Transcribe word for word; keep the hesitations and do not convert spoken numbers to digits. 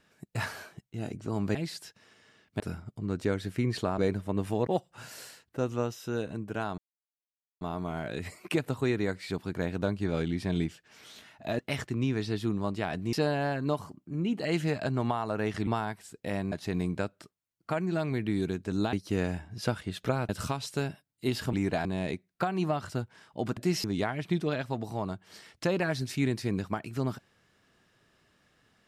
Ja, ja, ik wil een beetje met uh, omdat Josephine slaat een van de voor. Oh, dat was uh, een drama. Maar, maar ik heb er goede reacties op gekregen. Dankjewel, jullie zijn lief. Uh, echt een nieuwe seizoen, want ja, het is uh, nog niet even een normale regel maakt. En uitzending, dat kan niet lang meer duren. De beetje zachtjes praten met gasten is gelieren. En uh, ik kan niet wachten op het, het is, het jaar is nu toch echt wel begonnen. tweeduizend vierentwintig, maar ik wil nog